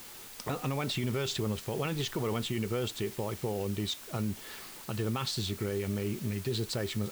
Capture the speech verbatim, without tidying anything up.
And I went to university when I was four. When I discovered I went to university at forty-four and, dis and I did a master's degree, and my, my dissertation was